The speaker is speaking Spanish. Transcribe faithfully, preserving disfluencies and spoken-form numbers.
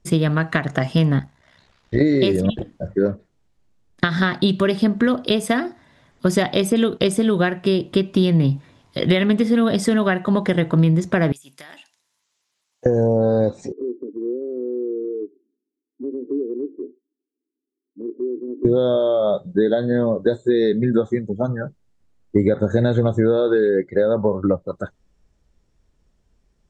se llama Cartagena. Sí, Es, la ciudad. ajá, y por ejemplo, esa, o sea, ese, lu- ese lugar que, que tiene, ¿realmente es un, es un lugar como que recomiendes para visitar? Eh, sí, es una ciudad del año de hace mil doscientos años y Cartagena es una ciudad de- creada por los tataros.